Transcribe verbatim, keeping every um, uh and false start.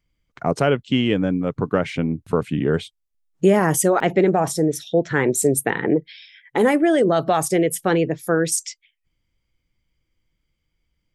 outside of Key and then the progression for a few years? Yeah. So I've been in Boston this whole time since then. And I really love Boston. It's funny, the first